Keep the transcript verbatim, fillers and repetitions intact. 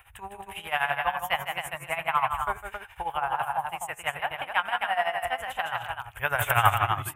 tout, puis euh, bon service, une gang en feu pour euh, affronter cette période qui est quand même euh, très achalandante. Très achalandante.